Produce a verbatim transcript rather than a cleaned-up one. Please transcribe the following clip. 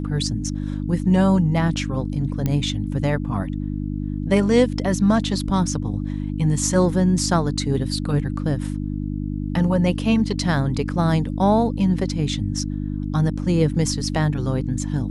persons with no natural inclination for their part. They lived as much as possible in the sylvan solitude of Skuyter Cliff, and when they came to town declined all invitations on the plea of Missus van der Luyden's health.